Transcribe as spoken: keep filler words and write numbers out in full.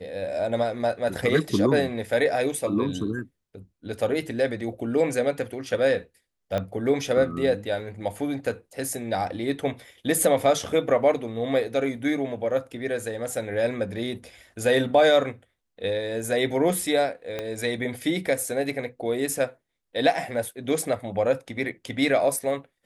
انا ما ما, ما الشباب تخيلتش ابدا كلهم، ان فريق هيوصل كلهم لل... شباب. لطريقه اللعب دي، وكلهم زي ما انت بتقول شباب. طب كلهم شباب ديت، يعني المفروض انت تحس ان عقليتهم لسه ما فيهاش خبره برضو ان هم يقدروا يديروا مباريات كبيره زي مثلا ريال مدريد، زي البايرن، آه، زي بروسيا، آه، زي بنفيكا السنه دي كانت كويسه. لا احنا دوسنا في مباريات كبيره كبيره اصلا.